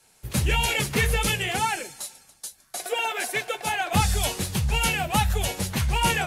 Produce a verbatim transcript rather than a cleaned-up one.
Y ahora empieza a manejar. Suavecito para abajo, para abajo, para